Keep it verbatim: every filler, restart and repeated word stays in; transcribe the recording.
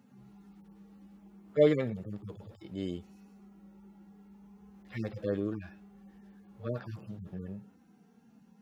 ก็ยังเห็นเป็นปกติดีใครจะไปรู้ล่ะว่าเขาคิดแบบนั้น